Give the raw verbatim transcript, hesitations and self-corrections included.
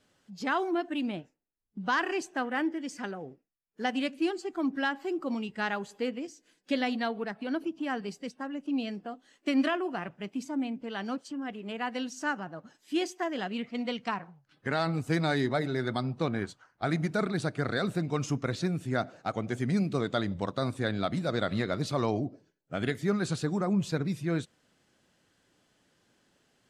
Jaume I, bar-restaurante de Salou. La dirección se complace en comunicar a ustedes que la inauguración oficial de este establecimiento tendrá lugar precisamente la noche marinera del sábado, fiesta de la Virgen del Carmo. Gran cena y baile de mantones, al invitarles a que realcen con su presencia acontecimiento de tal importancia en la vida veraniega de Salou, la dirección les asegura un servicio...